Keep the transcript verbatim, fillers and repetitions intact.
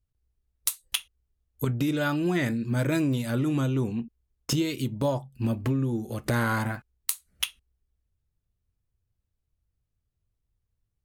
Odilo angwen ma rangi alum alum tye i bok ma bulu otara.